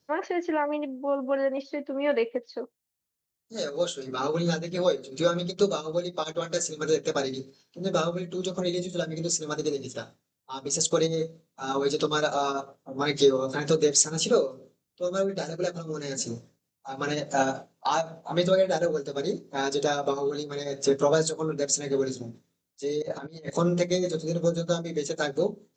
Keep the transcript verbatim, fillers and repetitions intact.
আমার ছিল আমি বলবো যে নিশ্চয়ই তুমিও দেখেছো। হ্যাঁ অবশ্যই, বাহুবলী না দেখে হয়, যদিও আমি কিন্তু বাহুবলী পার্ট ওয়ানটা সিনেমাতে দেখতে পারিনি, কিন্তু বাহুবলী টু যখন রিলিজ হয়েছিল আমি কিন্তু সিনেমা থেকে দেখেছিলাম। আহ, বিশেষ করে আহ, ওই যে তোমার আহ, মানে কি ওখানে তো দেবসানা ছিল, তো আমার ওই ডায়লগ গুলো এখন মনে আছে। আহ, মানে আহ, আর আমি তোমাকে ডায়লগ বলতে পারি, আহ, যেটা বাহুবলী মানে যে প্রভাস যখন দেবসেনাকে বলেছিল যে আমি এখন থেকে যতদিন পর্যন্ত আমি বেঁচে থাকবো